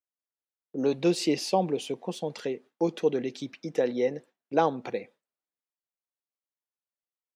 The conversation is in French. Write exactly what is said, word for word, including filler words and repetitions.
Le dossier semble se concentrer autour de l'équipe italienne Lampre.